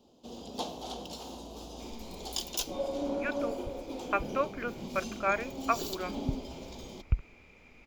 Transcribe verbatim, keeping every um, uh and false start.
ютуб авто плюс спорткары акура